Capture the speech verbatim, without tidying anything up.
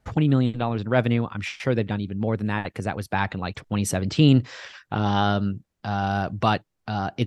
twenty million dollars in revenue. I'm sure they've done even more than that because that was back in like twenty seventeen. Um, uh, but uh, it